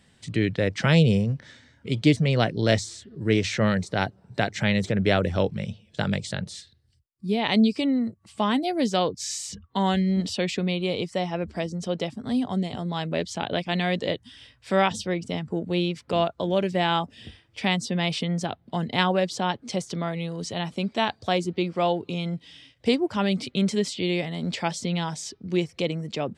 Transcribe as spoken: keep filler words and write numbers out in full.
to do their training, it gives me like less reassurance that that trainer is going to be able to help me, if that makes sense. Yeah, and you can find their results on social media if they have a presence, or definitely on their online website. Like I know that for us, for example, we've got a lot of our transformations up on our website, testimonials, and I think that plays a big role in people coming to, into the studio and entrusting us with getting the job